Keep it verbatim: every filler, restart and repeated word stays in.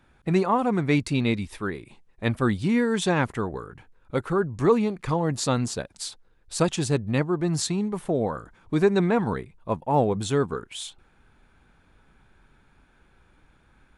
In the autumn of eighteen eighty-three, and for years afterward, occurred brilliant colored sunsets, such as had never been seen before within the memory of all observers.